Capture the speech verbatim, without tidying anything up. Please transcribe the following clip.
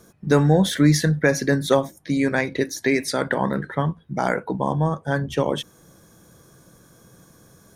The most recent presidents of the United States are Donald Trump, Barack Obama, and George